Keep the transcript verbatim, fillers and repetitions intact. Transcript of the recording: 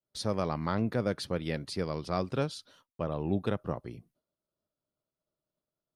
queixar-se de la manca d'experiència dels altres per al lucre propi.